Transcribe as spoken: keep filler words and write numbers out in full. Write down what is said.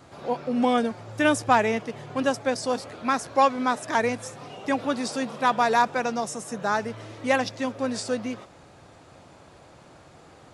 humano, transparente, onde as pessoas mais pobres, mais carentes, tenham condições de trabalhar para a nossa cidade e elas tenham condições de